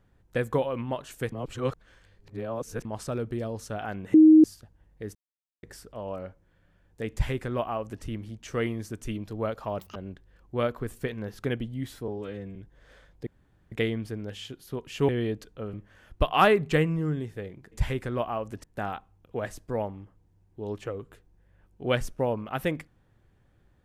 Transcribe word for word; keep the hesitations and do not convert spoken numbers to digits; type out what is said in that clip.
They've got a much fitter option. Marcelo Bielsa and his, his tactics are, they take a lot out of the team. He trains the team to work hard and work with fitness. It's going to be useful in the games in the sh- short period. Um, but I genuinely think take a lot out of the t- that West Brom will choke. West Brom, I think